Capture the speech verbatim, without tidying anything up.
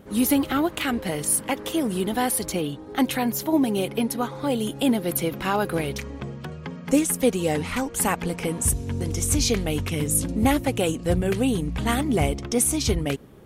using our campus at Keele University and transforming it into a highly innovative power grid. This video helps applicants and decision makers navigate the marine plan-led decision making.